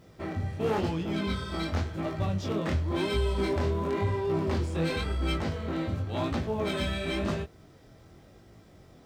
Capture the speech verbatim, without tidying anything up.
for you a bunch of roses, one for